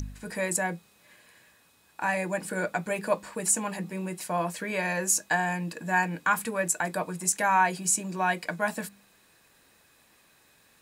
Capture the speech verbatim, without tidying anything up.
because I I went through a breakup with someone I'd been with for three years, and then afterwards I got with this guy who seemed like a breath of